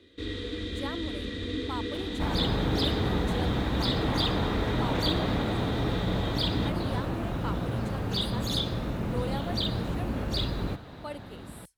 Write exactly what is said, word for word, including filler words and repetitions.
ज्यामुळे पापणीच्या अनेक राज्यात पापणी आणि यामुळे पापणीच्या केसांचे डोळ्यावर घर्षण होते. पडकेस